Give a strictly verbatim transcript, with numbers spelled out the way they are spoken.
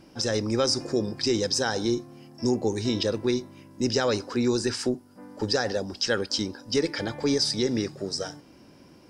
byaye mwibaza uko uwo mubyeyi yabyaye n'urwo ruhinja rwe n'ibyabaye kuri Yosefu kubyarira mu kiraro cy'inka byerekana ko Yesu yemeye kuza